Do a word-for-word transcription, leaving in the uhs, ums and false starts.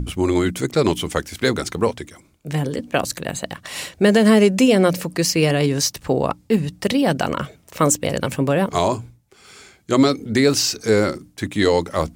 så småningom utveckla något som faktiskt blev ganska bra, tycker jag. Väldigt bra skulle jag säga. Men den här idén att fokusera just på utredarna fanns med redan från början. Ja, ja men dels eh, tycker jag att